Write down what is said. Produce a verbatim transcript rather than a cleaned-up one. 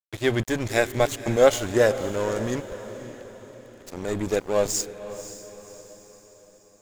here we didn't have much commercial yet, you know what I mean? So maybe that was